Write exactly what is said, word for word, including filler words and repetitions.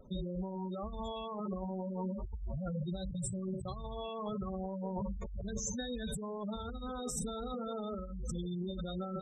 مولانا حضرت سلطانا مثل تو هستم سیدنا